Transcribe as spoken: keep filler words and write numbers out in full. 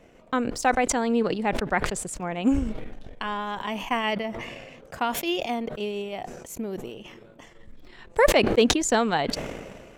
Um, start by telling me what you had for breakfast this morning. Uh, I had coffee and a smoothie. Perfect. Thank you so much.